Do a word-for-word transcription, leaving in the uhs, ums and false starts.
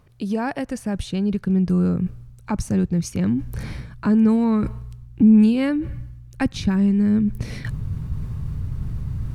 Я это сообщение рекомендую абсолютно всем. Оно не отчаянное,